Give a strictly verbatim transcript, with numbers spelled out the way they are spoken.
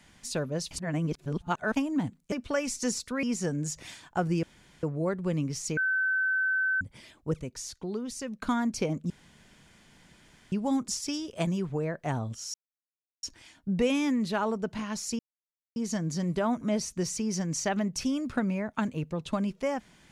service concerning entertainment. They placed as reasons of the award-winning series with exclusive content you won't see anywhere else. Binge all of the past seasons and don't miss the season seventeen premiere on April twenty-fifth.